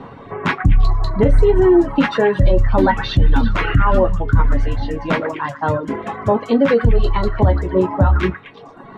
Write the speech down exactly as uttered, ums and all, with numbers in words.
This season features a collection of powerful conversations Yolo and I held, both individually and collectively throughout the